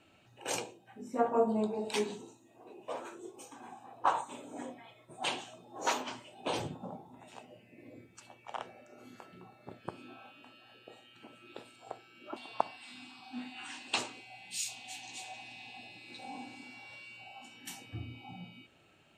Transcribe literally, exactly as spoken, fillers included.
Isa pag negative.